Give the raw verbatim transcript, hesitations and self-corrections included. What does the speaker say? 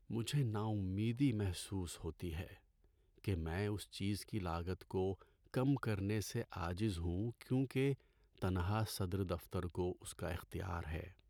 مجھے ناامیدی محسوس ہوتی ہے کہ میں اس چیز کی لاگت کو کم کرنے سے عاجز ہوں کیونکہ تنہا صدر دفتر کو اس کا اختیار ہے۔